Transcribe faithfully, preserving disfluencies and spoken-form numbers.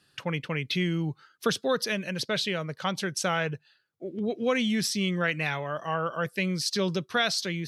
twenty twenty-two for sports and, and especially on the concert side. W- what are you seeing right now? Are, are, are things still depressed? Are you